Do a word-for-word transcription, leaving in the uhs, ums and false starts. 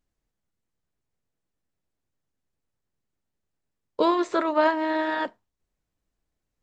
Uh, seru banget.